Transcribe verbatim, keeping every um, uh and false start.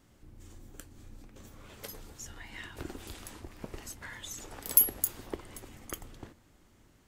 So I have this purse.